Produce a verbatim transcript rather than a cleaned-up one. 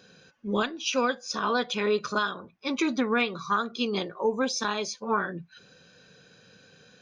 One short, solitary clown entered the ring honking an oversized horn.